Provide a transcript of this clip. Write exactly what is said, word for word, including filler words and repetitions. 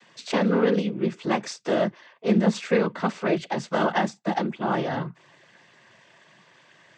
generally reflects the industrial coverage as well as the employer.